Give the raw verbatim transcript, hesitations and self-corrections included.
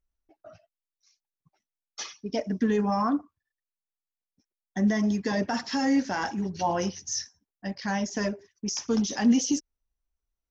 You get the blue on, and then you go back over your white. Okay, so we sponge, and this is